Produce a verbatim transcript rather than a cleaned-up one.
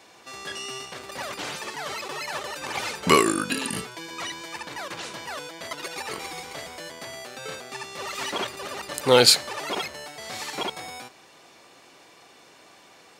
Birdie. Nice.